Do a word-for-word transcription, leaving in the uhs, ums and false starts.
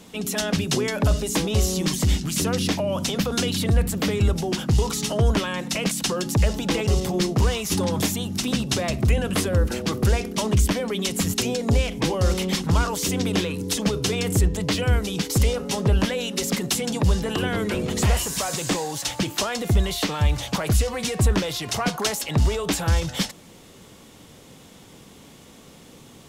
Time, beware of its misuse. Research all information that's available. Books online, experts, every data pool. Brainstorm, seek feedback, then observe. Reflect on experiences, then network. Model, simulate to advance in the journey. Stay up on the latest, continue in the learning. Specify the goals, define the finish line. Criteria to measure progress in real time.